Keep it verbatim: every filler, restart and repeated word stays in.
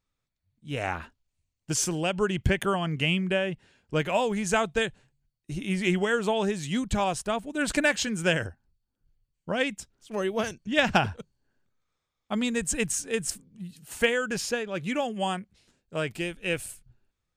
Yeah. The celebrity picker on game day. Like, oh, he's out there. He, he wears all his Utah stuff. Well, there's connections there. Right? That's where he went. Yeah. I mean, it's it's it's fair to say, like, you don't want, like, if if